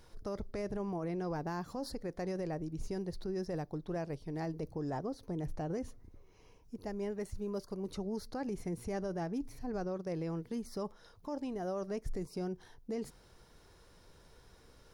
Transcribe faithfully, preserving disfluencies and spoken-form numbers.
Doctor Pedro Moreno Badajo, secretario de la División de Estudios de la Cultura Regional de Cólagos. Buenas tardes. Y también recibimos con mucho gusto al licenciado David Salvador de León Rizo, coordinador de extensión del